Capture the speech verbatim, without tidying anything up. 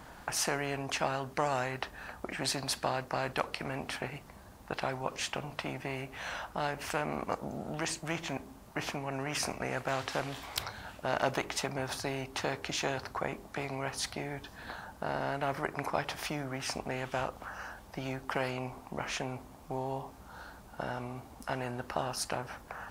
A Syrian Child Bride, which was inspired by a documentary that I watched on T V. I've um, written, written one recently about um, a victim of the Turkish earthquake being rescued. Uh, and I've written quite a few recently about the Ukraine-Russian war. Um, and in the past I've